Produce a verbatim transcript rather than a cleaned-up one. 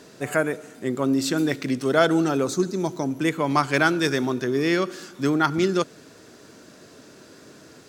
dejar en condición de escriturar uno de los últimos complejos más grandes de Montevideo, de unas mil doscientas